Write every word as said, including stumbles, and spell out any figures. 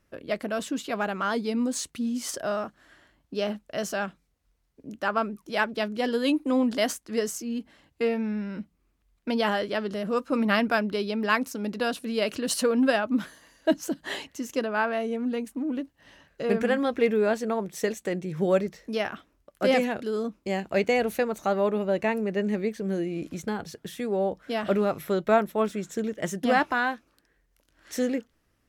Jeg kan da også huske, at jeg var der meget hjemme og spise, og ja, altså, der var, jeg, jeg, jeg led ikke nogen last, vil jeg sige. Øhm, men jeg, jeg ville håbe på, at mine egne børn bliver hjemme lang tid, men det er også, fordi jeg ikke har lyst til at undvære dem. Så de skal da bare være hjemme længst muligt. Men øhm, på den måde blev du jo også enormt selvstændig hurtigt. Ja, det og er det her, blevet. Ja, og i dag er du femogtredive år, du har været i gang med den her virksomhed i, i snart syv år, ja. Og du har fået børn forholdsvis tidligt. Altså, du ja. er bare tidlig.